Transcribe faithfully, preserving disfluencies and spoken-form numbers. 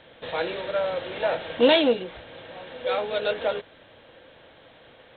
पानी वगैरह मिला? नहीं मिली। क्या हुआ, नल चालू